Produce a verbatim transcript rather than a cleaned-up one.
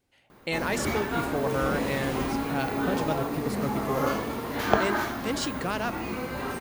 And I spoke before her, and, uh, a bunch of other people spoke before her, and then she got up